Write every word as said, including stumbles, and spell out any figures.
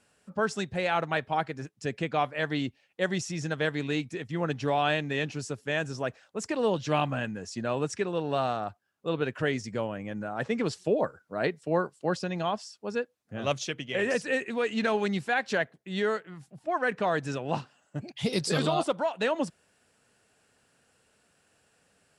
personally pay out of my pocket to, to kick off every every season of every league. If you want to draw in the interest of fans, is like, let's get a little drama in this, you know, let's get a little uh a little bit of crazy going. And uh, I think it was four, right? Four four sending offs, was it? Yeah. I love chippy games. It, it, it, you know, when you fact check, your four red cards is a lot. It's it was a almost lot. a brawl. They almost